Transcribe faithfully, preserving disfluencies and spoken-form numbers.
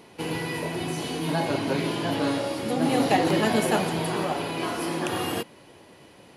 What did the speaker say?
那个可以，那个都没有感觉，它就上去出来。